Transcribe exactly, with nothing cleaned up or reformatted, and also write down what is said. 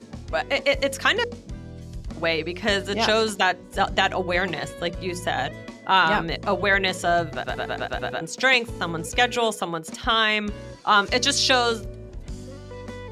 But it, it, it's kind of a way because it yeah. shows that that awareness, like you said, um, yeah. awareness of strength, someone's schedule, someone's time. Um, it just shows